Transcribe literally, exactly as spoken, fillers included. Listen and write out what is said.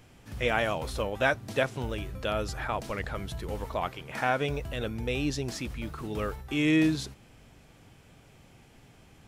A I O. So that definitely does help when it comes to overclocking. Having an amazing C P U cooler is